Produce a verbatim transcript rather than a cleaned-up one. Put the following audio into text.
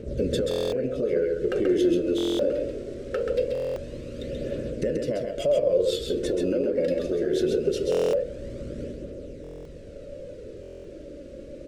until something clear appears in the display. Then tap pause until no end clears in the display.